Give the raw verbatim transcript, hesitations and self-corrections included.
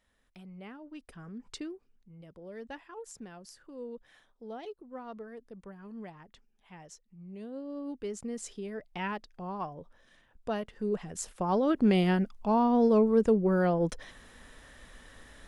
And now we come to Nibbler the house mouse, who, like Robert the brown rat, has no business here at all, but who has followed man all over the world.